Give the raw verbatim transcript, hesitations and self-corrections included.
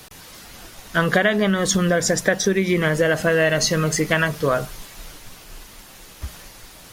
Encara que no és un dels estats originals de la Federació Mexicana actual.